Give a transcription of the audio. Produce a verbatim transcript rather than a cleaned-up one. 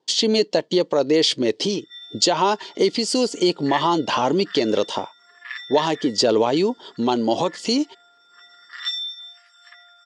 पश्चिमी तटीय प्रदेश में थी, जहां एफिसुस एक महान धार्मिक केंद्र था। वहां की जलवायु मनमोहक थी